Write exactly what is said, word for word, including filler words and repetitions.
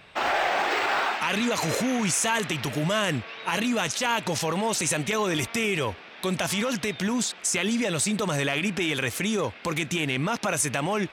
Arriba Jujuy, Salta y Tucumán. Arriba Chaco, Formosa y Santiago del Estero. Con Tafirol T Plus se alivian los síntomas de la gripe y el resfrío porque tiene más paracetamol